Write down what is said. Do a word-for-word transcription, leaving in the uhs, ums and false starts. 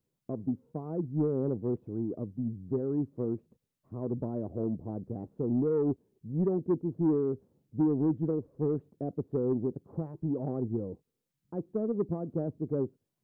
of the five-year anniversary of the very first How to Buy a Home podcast. So no, you don't get to hear the original first episode with crappy audio. I started the podcast because